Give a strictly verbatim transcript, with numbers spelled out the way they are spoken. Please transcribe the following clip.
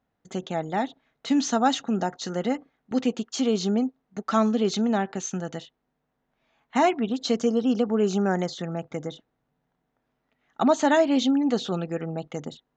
tekerler, tüm savaş kundakçıları bu tetikçi rejimin, bu kanlı rejimin arkasındadır. Her biri çeteleriyle bu rejimi öne sürmektedir. Ama saray rejiminin de sonu görülmektedir.